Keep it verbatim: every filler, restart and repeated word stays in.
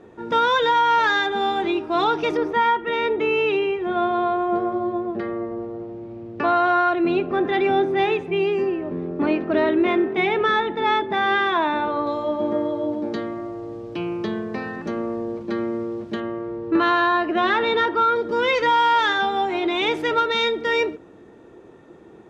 Tolado dijo Jesús aprendido, por mi contrario seis días muy cruelmente maltratado. Magdalena con cuidado en ese momento